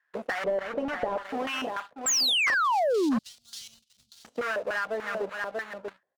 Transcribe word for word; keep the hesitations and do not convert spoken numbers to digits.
excited. I think at that point, that point, what I've been, what I've been,